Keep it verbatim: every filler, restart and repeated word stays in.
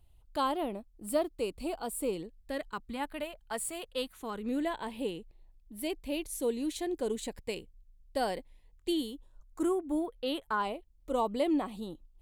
कारण जर तेथे असेल तर आपल्याकडे असे एक फॉर्म्युला आहे जे थेट सोल्यूशन करू शकते तर ती कृबुएआय प्रॉब्लेम नाही.